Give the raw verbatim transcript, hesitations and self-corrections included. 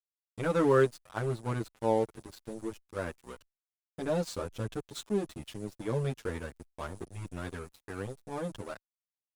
In other words, I was what is called a distinguished graduate, and as such I took to school teaching as the only trade I could find that need neither experience nor intellect.